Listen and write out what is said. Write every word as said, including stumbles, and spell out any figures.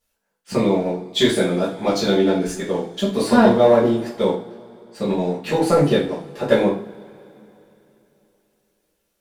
その中世のな街並みなんですけど、ちょっと外側に行くと、その共産圏の建物